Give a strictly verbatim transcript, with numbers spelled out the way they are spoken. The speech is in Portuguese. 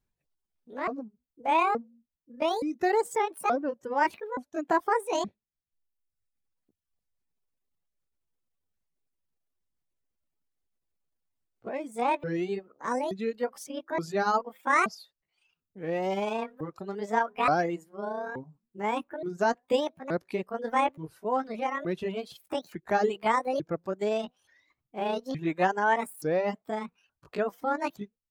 Não, é bem interessante, sabe? Eu acho que eu vou tentar fazer. Pois é, e além de, de eu conseguir cozinhar algo fácil, é, vou economizar o gás, vou, né, economizar tempo, né? Porque quando vai pro forno, geralmente a gente tem que ficar ligado aí pra poder é, desligar na hora certa, porque o forno aqui